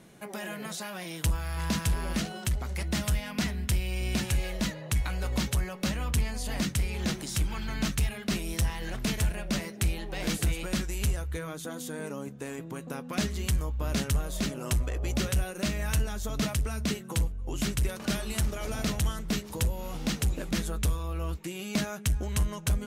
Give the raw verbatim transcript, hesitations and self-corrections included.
Pero no sabe igual, ¿pa' qué te voy a mentir? Ando con culo pero pienso en ti. Lo que hicimos no lo quiero olvidar, lo quiero repetir, baby. Estás perdida, ¿qué vas a hacer hoy? Te vi puesta para el gym, no para el vacilón. Baby, tú eras real, las otras plástico. Pusiste hasta liendra, habla romántico. Le pienso todos los días, uno no cambia.